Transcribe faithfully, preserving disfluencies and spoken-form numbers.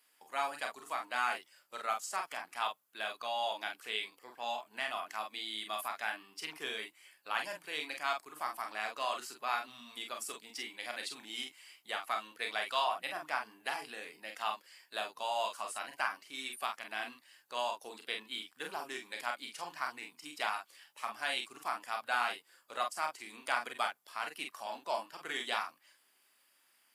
เล่าให้กับคุณผู้ฟังได้รับทราบกันครับแล้วก็งานเพลงเพราะๆแน่นอนครับมีมาฝากกันเช่นเคยหลายงานเพลงนะครับคุณผู้ฟังฟังแล้วก็รู้สึกว่ามีความสุขจริงๆนะครับในช่วงนี้อยากฟังเพลงอะไรก็แนะนำกันได้เลยนะครับแล้วก็ข่าวสารต่างๆที่ฝากกันนั้นก็คงจะเป็นอีกเรื่องราวหนึ่งนะครับอีกช่องทางหนึ่งที่จะทำให้คุณผู้ฟังครับได้รับทราบถึงการปฏิบัติภารกิจของกองทัพเรืออย่าง